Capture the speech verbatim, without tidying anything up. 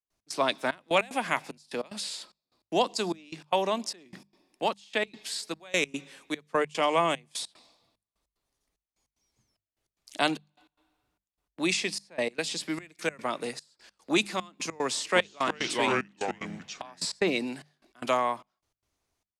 It's like that. Whatever happens to us, what do we hold on to? What shapes the way we approach our lives? And we should say, let's just be really clear about this, we can't draw a straight line between our sin and our